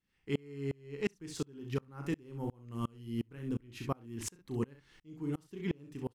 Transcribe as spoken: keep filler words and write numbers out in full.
e, e spesso delle giornate demo con i brand principali del settore in cui i nostri clienti possono